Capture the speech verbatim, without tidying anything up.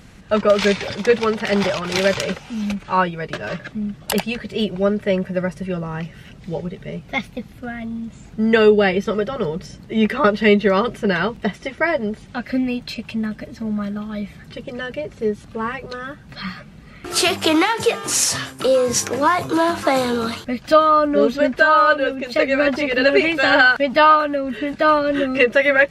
I've got a good good one to end it on. Are you ready? Mm. Are you ready though? Mm. If you could eat one thing for the rest of your life, what would it be? Festive Friends. No way, it's not McDonald's. You can't change your answer now. Festive Friends. I couldn't eat chicken nuggets all my life. Chicken nuggets is like my... Chicken nuggets is like my family. McDonald's, McDonald's, Kentucky Fried Chicken and a pizza. McDonald's, McDonald's, Kentucky Fried